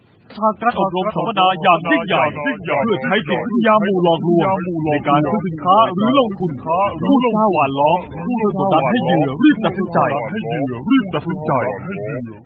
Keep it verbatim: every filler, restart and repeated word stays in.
ทางการอบรมสัมมนาอย่างยิ่งใหญ่เพื่อใช้จิตวิทยาหมู่หลอกลวงในการซื้อสินค้าหรือลงทุนผู้เช่าหวานล้อมผู้กดดันให้เหยื่อรีบตัดสินใจให้เหยื่อรีบตัดสินใจ